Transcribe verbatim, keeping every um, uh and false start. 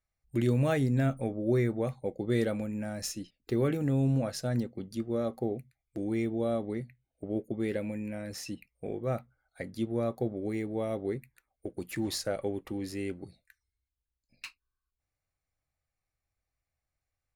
Buli omu ayina obuweebwa okubeera munnansi. Tewali n'omu asaanye kuggyibwako buweebwa bwe obw'okubeera munnansi oba aggyibwako buweebwa bwe okukyusa obutuuze bwe.